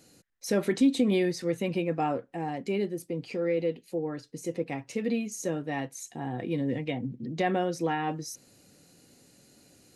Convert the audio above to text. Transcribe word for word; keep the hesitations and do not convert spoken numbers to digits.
So for teaching use, we're thinking about uh, data that's been curated for specific activities. So that's, uh, you know, again, demos, labs,